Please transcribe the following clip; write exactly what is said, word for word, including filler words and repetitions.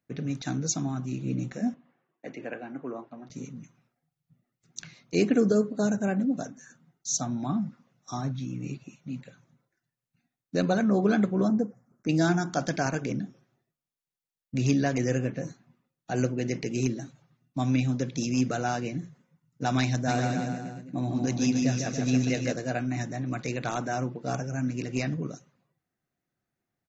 අපිට මේ ඡන්ද සමාධිය කියන එක ඇති කරගන්න පුළුවන්කම තියෙනවා. ඒකට උදව්පකාර කරන්නේ මොකද්ද? සම්මා ආජීවය කියන එක. දැන් බලන්න ඕගලන්ට පුළුවන් ද පිඟානක් අතට අරගෙන ගිහිල්ලා ගෙදරකට අල්ලපු ගෙදරට ගිහිල්ලා මම මේ හොඳ ටීවී බලාගෙන ළමයි හදාගෙන මම හොඳ ජීවිතයක් අපේ ජීවිතයක් ගත කරන්න හදන්නේ මට ඒකට ආධාර උපකාර කරන්න කියලා කියන්න පුළුවන්.